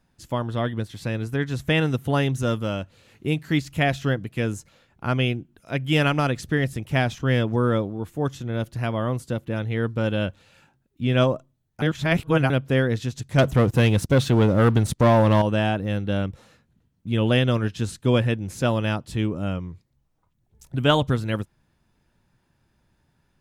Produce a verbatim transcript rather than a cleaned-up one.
Farmers Arguments are saying is they're just fanning the flames of uh, increased cash rent because, I mean, again, I'm not experiencing cash rent. We're uh, we're fortunate enough to have our own stuff down here, but, uh, you know, going up there is just a cutthroat thing, especially with urban sprawl and all that, and, um, you know, landowners just go ahead and selling out to um, developers and everything.